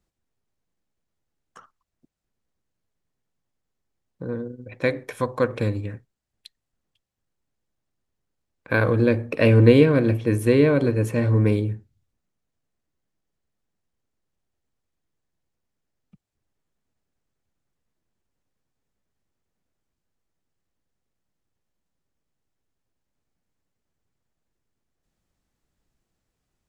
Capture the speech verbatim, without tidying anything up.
آه، محتاج تفكر تاني يعني. أقول لك أيونية ولا فلزية ولا تساهمية؟